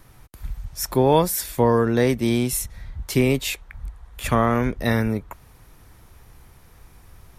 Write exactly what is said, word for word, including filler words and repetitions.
Schools for ladies teach charm and